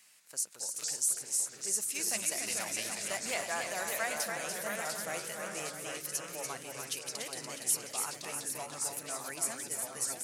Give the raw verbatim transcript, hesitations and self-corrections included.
for support, because there's a few things that tell me that, yeah, they're, they're afraid to leave them, they're afraid that their need for support might be rejected, and they're just sort of being vulnerable for no reason. There's, there's